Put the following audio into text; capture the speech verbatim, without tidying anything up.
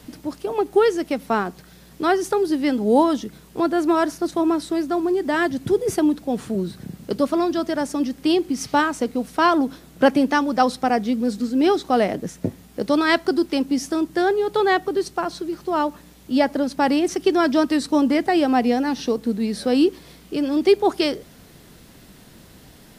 Porque uma coisa que é fato, nós estamos vivendo hoje uma das maiores transformações da humanidade. Tudo isso é muito confuso. Eu estou falando de alteração de tempo e espaço, é que eu falo para tentar mudar os paradigmas dos meus colegas. Eu estou na época do tempo instantâneo e eu estou na época do espaço virtual. E a transparência, que não adianta eu esconder, está aí, a Mariana achou tudo isso aí, e não tem porquê.